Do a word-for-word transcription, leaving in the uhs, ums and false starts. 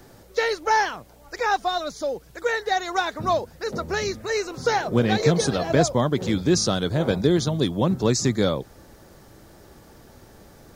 James Brown, the godfather of soul, the granddaddy of rock and roll, Mister Please Please himself. When it comes to the best barbecue this side of heaven, there's only one place to go.